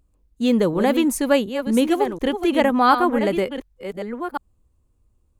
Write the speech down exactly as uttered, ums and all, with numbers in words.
இந்த உணவின் சுவை மிகவும் திருப்திகரமாக உள்ளது.